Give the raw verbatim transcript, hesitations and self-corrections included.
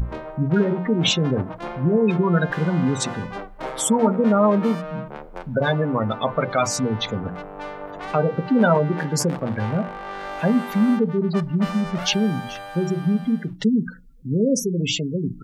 இவ்வளவு இருக்க விஷயங்கள் ஏன் இதுவும் நடக்கிறதுன்னு யோசிக்கணும். ஸோ வந்து நான் வந்து பிராண்டன் வேண்டாம் அப்பர் காஸ்ட்னு வச்சுக்கோங்க. அதை பற்றி நான் வந்து கிரிட்டிசைஸ் பண்ணுறேன்னா I feel that there is a duty to change, there is a duty to think. ஏன் சில விஷயங்கள்